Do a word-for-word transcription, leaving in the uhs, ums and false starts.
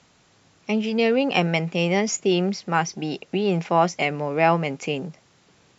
engineering and maintenance teams must be reinforced and morale maintained